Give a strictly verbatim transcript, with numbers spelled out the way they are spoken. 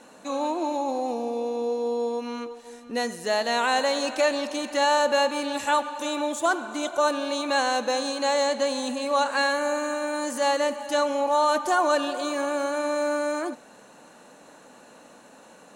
نزل عليك الكتاب بالحق مصدقا لما بين يديه وأنزل التوراة والإنجيل